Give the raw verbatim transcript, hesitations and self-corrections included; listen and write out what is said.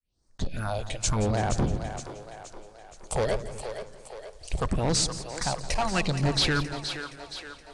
uh, control app for it. For Pulse, kind of like a mixer.